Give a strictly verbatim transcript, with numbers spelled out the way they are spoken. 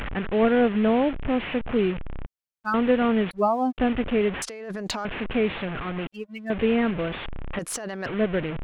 an order of nolle prosequi, founded on his well-authenticated state of intoxication on the evening of the ambush, had set him at liberty.